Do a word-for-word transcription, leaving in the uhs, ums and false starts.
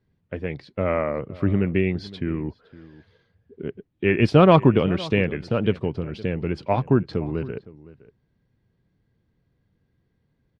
I think, uh, for human beings to, it, it's not awkward to understand it. It's not difficult to understand, but it's awkward to live it.